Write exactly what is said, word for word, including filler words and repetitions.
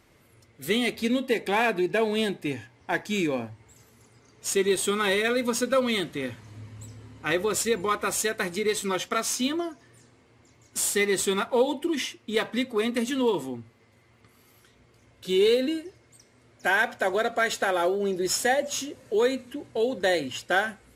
vem aqui no teclado e dá um Enter. Aqui, ó. Seleciona ela e você dá um Enter. Aí você bota as setas direcionais para cima, seleciona outros e aplica o Enter de novo. Que ele tá apto agora para instalar o Windows sete, oito ou dez, tá?